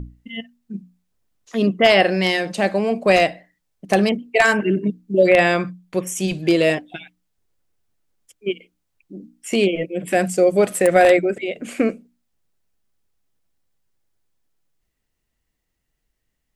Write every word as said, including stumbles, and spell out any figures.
eh, interne, cioè comunque è talmente grande il mondo che è impossibile. Cioè, sì, sì, nel senso forse farei così.